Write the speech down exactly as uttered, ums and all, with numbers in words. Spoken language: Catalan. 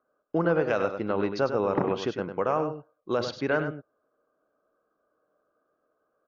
Una vegada finalitzada la relació temporal, l'aspirant